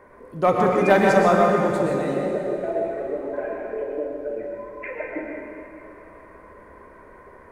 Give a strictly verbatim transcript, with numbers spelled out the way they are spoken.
Doctor Tijari समाधि की books लेने हैं।